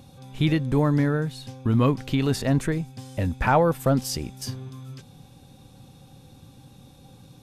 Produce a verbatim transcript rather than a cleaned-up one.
heated door mirrors, remote keyless entry, and power front seats.